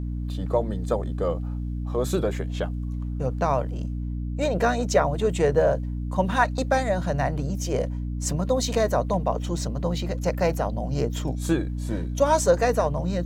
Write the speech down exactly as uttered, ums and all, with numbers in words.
提供民众一个合适的选项。有道理，因为你刚刚一讲，我就觉得恐怕一般人很难理解。什么东西该找动保处，什么东西该该找农业处，是是抓蛇该找农业